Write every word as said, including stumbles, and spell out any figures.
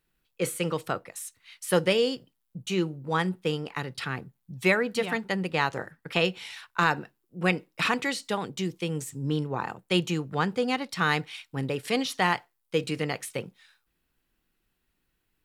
is single focus. So they do one thing at a time. Very different yeah. than the gatherer, okay? Um, when hunters don't do things meanwhile, they do one thing at a time. When they finish that, they do the next thing.